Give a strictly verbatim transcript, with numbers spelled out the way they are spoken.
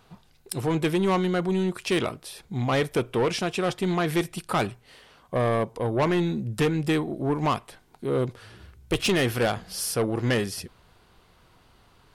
vom deveni oameni mai buni unii cu ceilalți, mai iertători și în același timp mai verticali, oameni demni de urmat. Pe cine ai vrea să urmezi?